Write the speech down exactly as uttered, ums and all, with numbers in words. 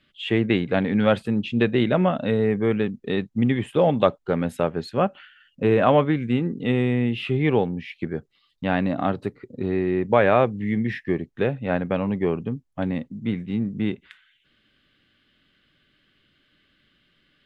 Şey değil, hani üniversitenin içinde değil ama e, böyle e, minibüsle on dakika mesafesi var. E, ama bildiğin e, şehir olmuş gibi. Yani artık e, bayağı büyümüş Görükle. Yani ben onu gördüm. Hani bildiğin bir